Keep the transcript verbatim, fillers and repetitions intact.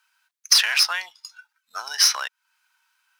Seriously? None of these, like,